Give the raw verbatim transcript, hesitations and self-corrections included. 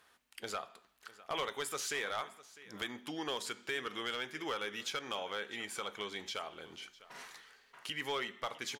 Esatto. Allora, questa sera, ventuno settembre duemilaventidue alle diciannove, inizia la Closing Challenge. Chi di voi partecipa